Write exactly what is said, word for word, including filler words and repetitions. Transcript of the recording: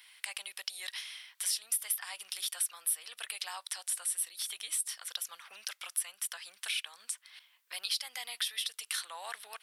gegenüber dir. Das Schlimmste ist eigentlich, dass man selber geglaubt hat, dass es richtig ist, also dass man hundert Prozent dahinter stand. Wann ist denn diesen Geschwistern klar geworden,